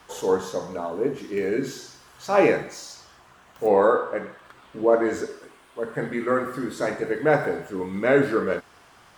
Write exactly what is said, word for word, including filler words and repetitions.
source of knowledge is science, or what is what can be learned through scientific method, through measurement.